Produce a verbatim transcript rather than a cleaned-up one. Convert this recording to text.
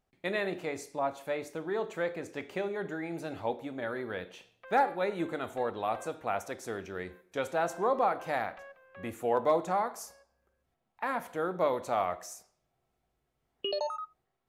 In any case, Splotchface, the real trick is to kill your dreams and hope you marry rich. That way you can afford lots of plastic surgery. Just ask Robot Cat. Before Botox? After Botox.